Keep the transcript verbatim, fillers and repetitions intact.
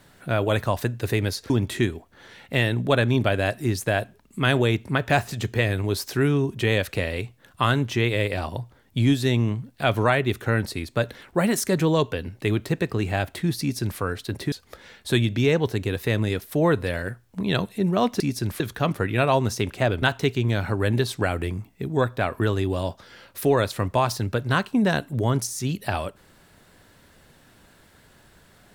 uh, what I call the famous two and two. And what I mean by that is that my way, my path to Japan was through J F K on J A L using a variety of currencies. But right at Schedule Open, they would typically have two seats in first and two. So you'd be able to get a family of four there, you know, in relative seats and comfort. You're not all in the same cabin. Not taking a horrendous routing. It worked out really well for us from Boston, but knocking that one seat out